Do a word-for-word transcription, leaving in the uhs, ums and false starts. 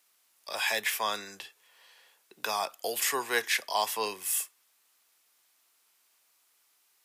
a hedge fund got ultra rich off of